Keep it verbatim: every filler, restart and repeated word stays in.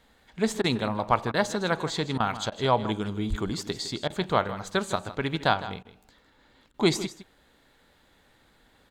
restringano la parte destra della corsia di marcia e obbligano i veicoli stessi a effettuare una sterzata per evitarli. Questi